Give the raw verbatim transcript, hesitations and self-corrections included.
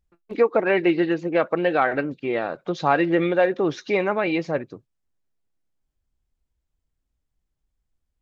क्यों कर रहे हैं डीजे? जैसे कि अपन ने गार्डन किया तो सारी जिम्मेदारी तो उसकी है ना भाई, ये सारी तो।